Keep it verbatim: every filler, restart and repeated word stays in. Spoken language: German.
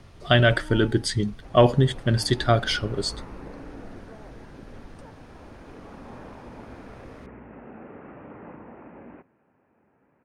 einer Quelle beziehen, auch nicht, wenn es die Tagesschau ist.